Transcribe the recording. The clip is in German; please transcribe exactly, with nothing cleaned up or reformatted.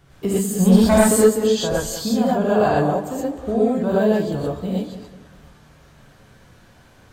Ist es nicht rassistisch, dass China-Böller erlaubt sind, Polen-Böller jedoch nicht?